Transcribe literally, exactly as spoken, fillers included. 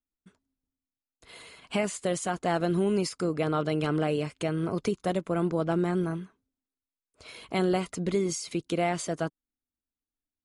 Hester satt även hon i skuggan av den gamla eken och tittade på de båda männen. En lätt bris fick gräset att